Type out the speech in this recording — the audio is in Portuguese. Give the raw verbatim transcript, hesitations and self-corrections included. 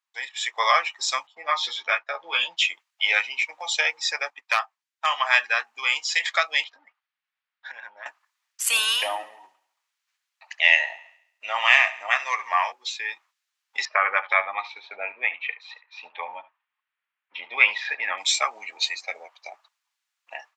psicológicas são que nossa sociedade está doente e a gente não consegue se adaptar a uma realidade doente sem ficar doente também. Né? Sim. Então, é, não, é, não é normal você estar adaptado a uma sociedade doente. É sintoma de doença e não de saúde você estar adaptado. Né?